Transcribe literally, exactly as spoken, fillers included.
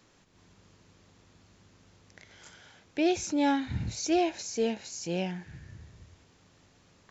песня все все все